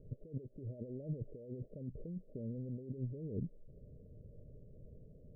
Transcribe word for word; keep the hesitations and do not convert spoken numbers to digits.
said that she had a love affair with some prince king in the native village.